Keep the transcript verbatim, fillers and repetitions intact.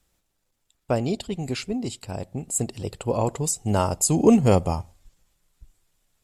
Bei niedrigen Geschwindigkeiten sind Elektroautos nahezu unhörbar.